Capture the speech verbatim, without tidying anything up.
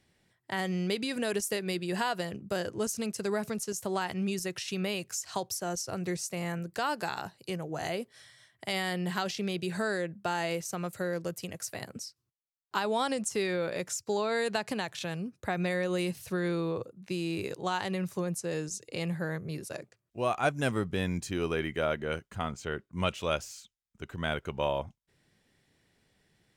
And maybe you've noticed it, maybe you haven't, but listening to the references to Latin music she makes helps us understand Gaga in a way, and how she may be heard by some of her Latinx fans. I wanted to explore that connection primarily through the Latin influences in her music. Well, I've never been to a Lady Gaga concert, much less the Chromatica Ball.